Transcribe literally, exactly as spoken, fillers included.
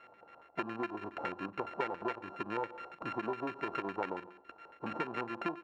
Au milieu des épreuves, il perçoit la gloire du Seigneur qui s'est levée sur Jérusalem. Nous sommes invités